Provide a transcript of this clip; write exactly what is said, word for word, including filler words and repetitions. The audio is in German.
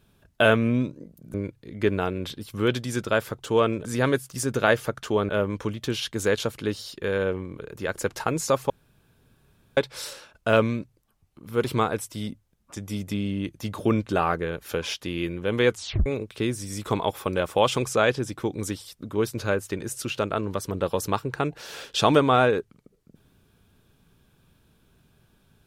ähm, genannt. Ich würde diese drei Faktoren, Sie haben jetzt diese drei Faktoren, ähm, politisch, gesellschaftlich, ähm, die Akzeptanz davon, ähm, würde ich mal als die die die die Grundlage verstehen. Wenn wir jetzt sagen, okay, Sie, Sie kommen auch von der Forschungsseite, Sie gucken sich größtenteils den Ist-Zustand an und was man daraus machen kann. Schauen wir mal